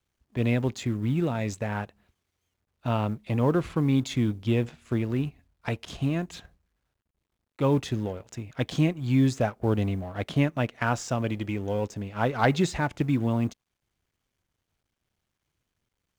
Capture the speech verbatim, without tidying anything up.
been able to realize that um, in order for me to give freely, I can't go to loyalty. I can't use that word anymore. I can't like ask somebody to be loyal to me. I, I just have to be willing to